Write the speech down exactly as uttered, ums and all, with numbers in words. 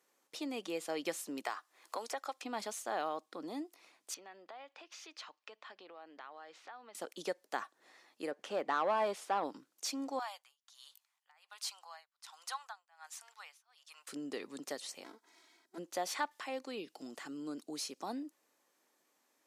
피내기에서 이겼습니다. 공짜 커피 마셨어요. 또는 지난달 택시 적게 타기로 한 나와의 싸움에서 이겼다. 이렇게 나와의 싸움, 친구와의 내기, 라이벌 친구와의 정정당당한 승부에서 이긴 분들 문자 주세요. 문자 샵 팔구일공, 단문 오십 원,